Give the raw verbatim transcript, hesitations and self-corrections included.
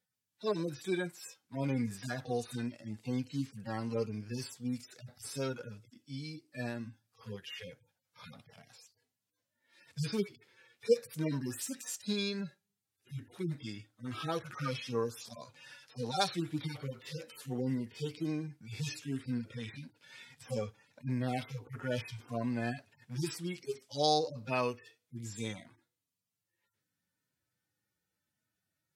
Hello, Mid students. My name is Zach Olson, and thank you for downloading this week's episode of the E M Courtship Podcast. This week, tips number sixteen through twenty on how to crush your assault. So last week we talked about tips for when you're taking the history from the patient. So a natural progression from that. This week it's all about exam.